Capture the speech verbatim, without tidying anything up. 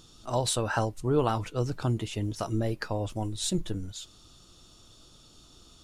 also help rule out other conditions that may cause one's symptoms.